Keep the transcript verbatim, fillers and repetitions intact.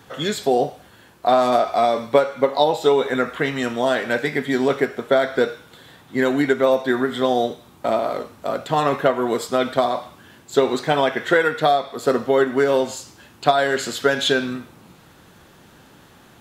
useful, uh, uh, but but also in a premium light. And I think if you look at the fact that, you know, we developed the original uh, uh, tonneau cover with snug top, so it was kind of like a trailer top, a set of Boyd wheels, tires, suspension,